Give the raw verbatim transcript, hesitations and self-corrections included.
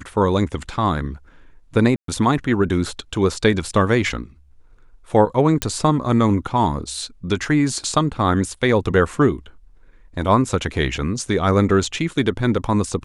for a length of time, the natives might be reduced to a state of starvation. For owing to some unknown cause, the trees sometimes fail to bear fruit, and on such occasions the islanders chiefly depend upon the supply